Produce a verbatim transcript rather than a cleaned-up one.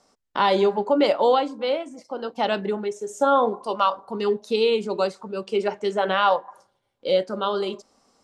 Aí eu vou comer. Ou às vezes, quando eu quero abrir uma exceção, tomar, comer um queijo, eu gosto de comer o queijo artesanal, é, tomar um leite